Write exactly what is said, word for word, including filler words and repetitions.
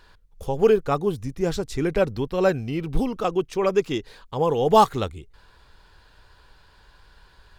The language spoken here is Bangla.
খবরের কাগজ দিতে আসা ছেলেটার দোতলায় নির্ভুল কাগজ ছোঁড়া দেখে আমার অবাক লাগে।